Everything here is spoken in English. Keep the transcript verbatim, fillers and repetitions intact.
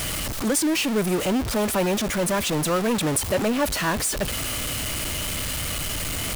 Listeners should review any planned financial transactions or arrangements that may have tax,